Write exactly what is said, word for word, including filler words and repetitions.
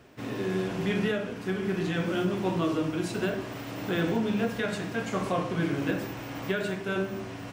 Bir diğer tebrik edeceğim önemli konulardan birisi de bu millet gerçekten çok farklı bir millet. Gerçekten